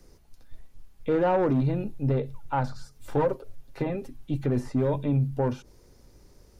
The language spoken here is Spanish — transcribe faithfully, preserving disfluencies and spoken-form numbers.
Era aborigen de Ashford, Kent y creció en Portsmouth.